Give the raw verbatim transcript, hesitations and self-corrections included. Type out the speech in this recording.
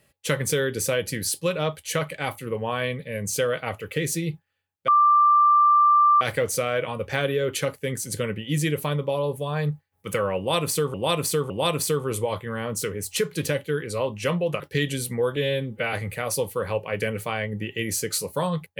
Chuck and Sarah decide to split up, Chuck after the wine and Sarah after Casey. Back outside on the patio, Chuck thinks it's going to be easy to find the bottle of wine, but there are a lot of server, a lot of server, a lot of servers walking around, so his chip detector is all jumbled up. Pages Morgan back in Castle for help identifying the eighty-six Lafranc,